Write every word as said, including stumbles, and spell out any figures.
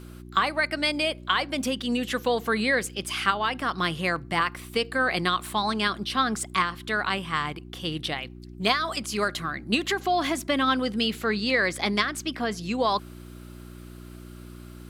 I recommend it. I've been taking Nutrafol for years. It's how I got my hair back thicker and not falling out in chunks after I had K J. Now it's your turn. Nutrafol has been on with me for years, and that's because you all